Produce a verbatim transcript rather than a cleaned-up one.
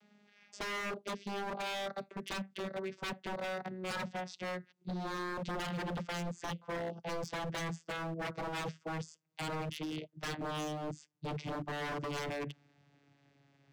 So, if you are a projector, a reflector, or a manifestor, you do not have a defined sacral, and so that's the work and life force energy. That means you can borrow the energy.